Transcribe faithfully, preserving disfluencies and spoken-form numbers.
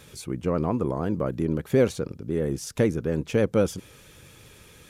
So we join on the line by Dean McPherson, the D A's K Z N chairperson.